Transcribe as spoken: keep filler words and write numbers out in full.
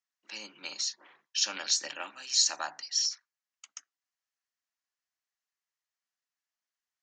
venen més són els de roba i sabates.